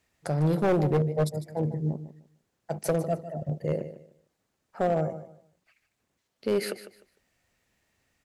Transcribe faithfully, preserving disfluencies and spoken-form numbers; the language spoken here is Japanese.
が日本で旅行した感じの発音だったので、はい。で、そ